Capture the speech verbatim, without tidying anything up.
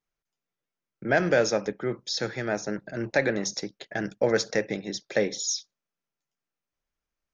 Members of the group saw him as antagonistic and overstepping his place.